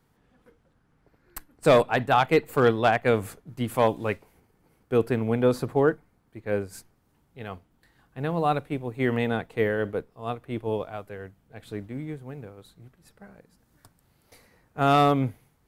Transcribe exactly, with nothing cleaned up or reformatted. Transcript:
So I dock it for lack of default like built-in Windows support because, you know, I know a lot of people here may not care, but a lot of people out there actually do use Windows. You'd be surprised. Um,